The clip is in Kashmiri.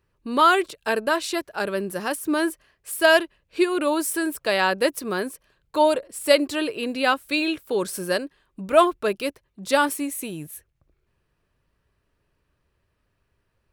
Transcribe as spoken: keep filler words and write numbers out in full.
مارچ ارداہ شتھ ارونزاہس منٛز سر ہیوٚو روز سنٛز قیادژ منٛز کوٚر سینٹرل انڈیا فیلڈ فورسزن برۅنٛہہ پٔکِتھ جھانسی سیز۔